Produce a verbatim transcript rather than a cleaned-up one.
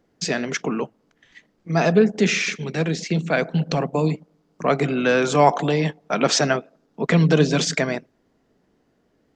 يعني مش كلهم. ما قابلتش مدرس ينفع يكون تربوي، راجل ذو عقلية لا في ثانوي، وكان مدرس درس كمان.